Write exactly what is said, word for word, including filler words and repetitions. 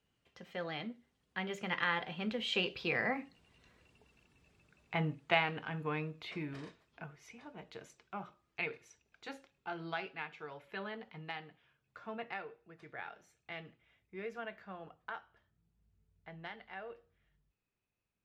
to fill in. I'm just gonna add a hint of shape here. And then I'm going to, oh, see how that just, oh, anyways, just a light natural fill in and then comb it out with your brows. And you always wanna comb up and then out.